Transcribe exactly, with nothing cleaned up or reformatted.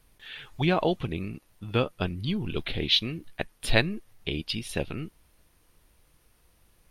We are opening the a new location at ten eighty-seven